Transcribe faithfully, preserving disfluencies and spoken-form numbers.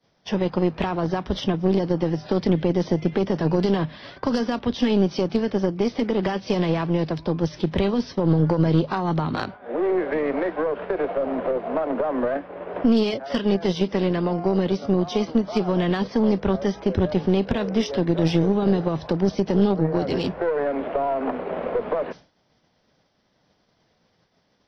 Човекови права започна во илјада деветстотини педесет и пета година, кога започна иницијативата за десегрегација на јавниот автобуски превоз во Монгомери, Алабама. Ние, црните жители на Монгомери, сме учесници во ненасилни протести против неправди што ги доживуваме во автобусите многу години.